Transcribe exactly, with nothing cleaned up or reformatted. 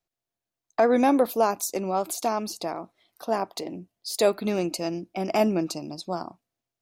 I remember flats in West Amstow, Clapton, Stoke Newington and Edmonton as well.